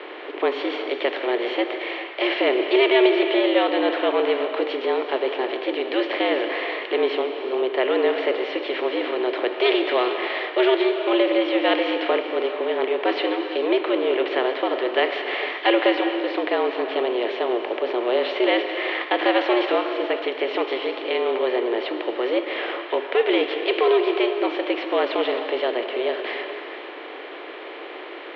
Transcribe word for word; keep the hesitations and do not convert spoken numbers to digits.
six et quatre-vingt-dix-sept F M. Il est bien midi pile, l'heure de notre rendez-vous quotidien avec l'invité du douze treize. L'émission où l'on met à l'honneur celles et ceux qui font vivre notre territoire. Aujourd'hui, on lève les yeux vers les étoiles pour découvrir un lieu passionnant et méconnu, l'Observatoire de Dax. À l'occasion de son quarante-cinquième anniversaire, on propose un voyage céleste à travers son histoire, ses activités scientifiques et les nombreuses animations proposées au public. Et pour nous guider dans cette exploration, j'ai le plaisir d'accueillir